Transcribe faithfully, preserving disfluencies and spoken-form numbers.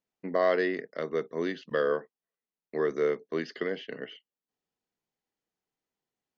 body of a police bureau were the police commissioners.